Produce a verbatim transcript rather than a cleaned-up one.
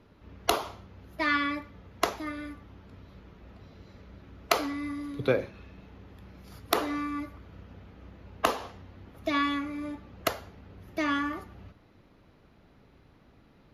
哒哒哒，不对。哒哒哒。